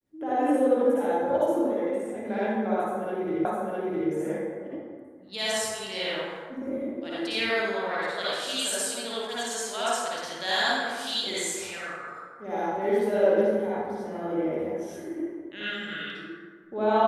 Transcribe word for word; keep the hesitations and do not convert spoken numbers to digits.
That is a little bit sad, but also hilarious. I'm glad you got some funny video some funny videos there. Yes, we do. But dear Lord, like, he's a sweet little princess to us, but to them, he is terror. Yeah, there's the there's the cat personality, I guess. Mhm. Well